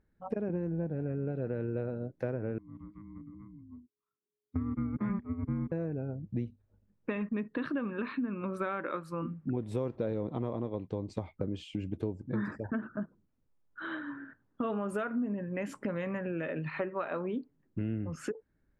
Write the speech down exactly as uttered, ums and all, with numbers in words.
دي كانت متاخدة من لحن المزار أظن. موتزارت، ايوه، انا انا غلطان، صح، ده مش مش بيتهوفن، انت صح. هو مزار من الناس كمان ال- الحلوة قوي. امم.